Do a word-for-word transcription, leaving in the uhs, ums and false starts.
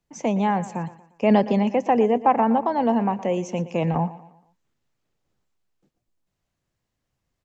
Enseñanza, que no tienes que salir de parranda cuando los demás te dicen que no.